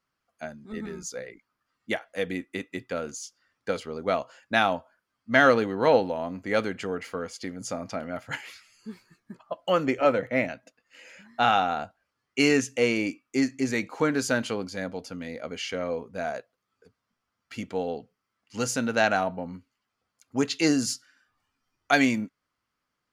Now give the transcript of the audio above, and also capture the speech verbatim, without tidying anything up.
and mm-hmm. it is a yeah. I mean, it it does does really well. Now, Merrily We Roll Along, the other George Firth, Stephen Sondheim effort, on the other hand, uh, is a is is a quintessential example to me of a show that people listen to that album, which is, I mean,